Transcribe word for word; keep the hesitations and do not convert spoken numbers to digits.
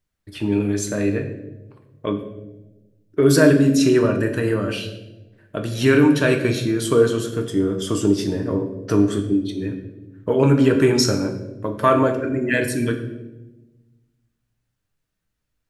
Kimyonu vesaire. Abi, özel bir şeyi var, detayı var. Abi yarım çay kaşığı soya sosu katıyor sosun içine, o tavuk sosunun içine. Onu bir yapayım sana. Bak parmaklarını yersin bak.